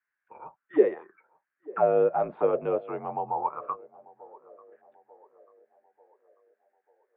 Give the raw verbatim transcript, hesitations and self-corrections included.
Yeah, yeah. Uh, answer nursery my mum or whatever.